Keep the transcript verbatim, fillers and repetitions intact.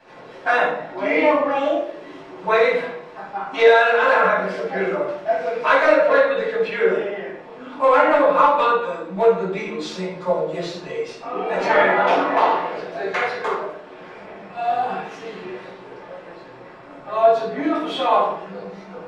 And wave. Wave. Wave. Yeah, I don't have this computer. I gotta play with the computer. Oh, I know. How about the, one of the Beatles thing called Yesterdays? That's right. Uh, oh, it's a beautiful song.